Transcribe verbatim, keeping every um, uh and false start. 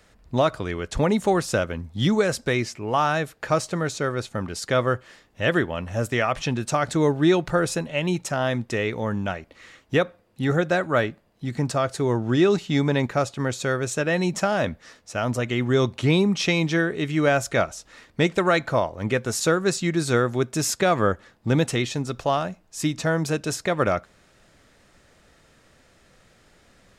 Luckily, with twenty-four seven U S-based live customer service from Discover, everyone has the option to talk to a real person anytime, day or night. Yep, you heard that right. You can talk to a real human in customer service at any time. Sounds like a real game changer if you ask us. Make the right call and get the service you deserve with Discover. Limitations apply. See terms at discover dot com.